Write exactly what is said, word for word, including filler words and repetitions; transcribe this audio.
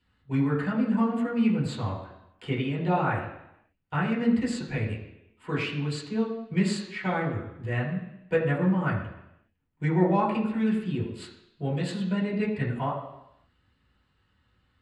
We were coming home from Evensong, Kitty and I. I am anticipating, for she was still Miss Schuyler then, but never mind. We were walking through the fields, while Missus Benedictine on...